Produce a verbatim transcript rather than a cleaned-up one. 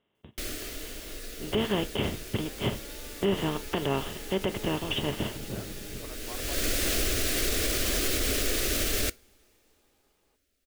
Derek Split devint alors rédacteur en chef.